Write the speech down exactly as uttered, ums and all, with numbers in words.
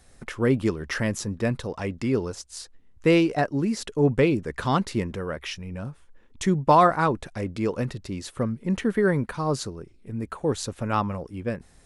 regular transcendental idealists, they at least obey the Kantian direction enough to bar out ideal entities from interfering causally in the course of phenomenal events.